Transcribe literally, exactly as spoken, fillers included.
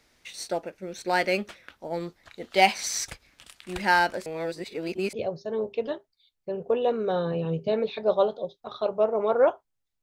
should stop it from sliding. On your desk you have a او سنه وكده، كان كل ما يعني تعمل حاجه غلط او تتاخر بره مره